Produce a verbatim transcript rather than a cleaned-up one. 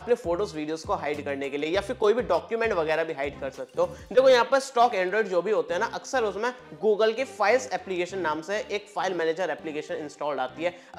अपने photos videos को hide करने के लिए, या फिर कोई भी डॉक्यूमेंट वगैरह भी हाइड कर सकते हो। देखो यहाँ पर स्टॉक एंड्रॉइड जो भी होते हैं ना, अक्सर उसमें गूगल के फाइल्स एप्लीकेशन नाम से एक फाइल मैनेजर एप्लीकेशन इंस्टॉल्ड आती है।